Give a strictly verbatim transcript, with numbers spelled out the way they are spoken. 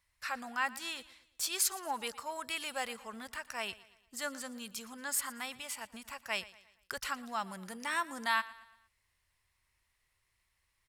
खा नङा दि थि समाव बेखौ डेलिभारि हरनो थाखाय जों जोंनि दिहुन्नो सान्नाय बेसादनि थाखाय गोथां मुवा मोनगोन ना मोना।